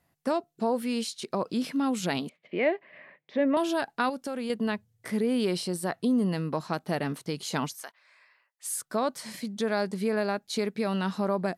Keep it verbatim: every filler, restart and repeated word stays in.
To powieść o ich małżeństwie, czy może autor jednak kryje się za innym bohaterem w tej książce? Scott Fitzgerald wiele lat cierpiał na chorobę